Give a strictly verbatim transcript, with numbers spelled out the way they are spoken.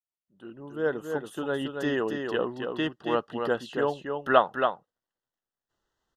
De nouvelles fonctionnalités ont été ajoutées pour l'application Plan.